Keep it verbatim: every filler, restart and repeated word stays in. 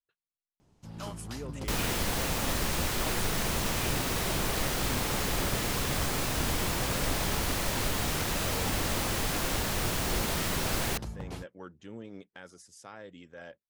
Real team. Thing that we're doing as a society that